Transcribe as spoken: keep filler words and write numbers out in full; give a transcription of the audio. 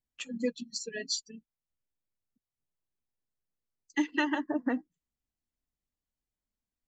Çok kötü bir süreçti.